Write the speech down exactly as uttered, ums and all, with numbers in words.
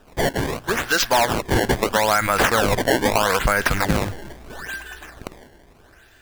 This, this boss with all I must say, all the horror fights in the game.